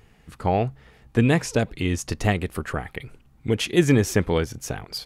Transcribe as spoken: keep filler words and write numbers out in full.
call, the next step is to tag it for tracking, which isn't as simple as it sounds.